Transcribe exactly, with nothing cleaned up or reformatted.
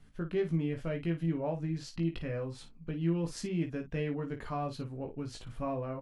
Forgive me if I give you all these details, but you will see that they were the cause of what was to follow.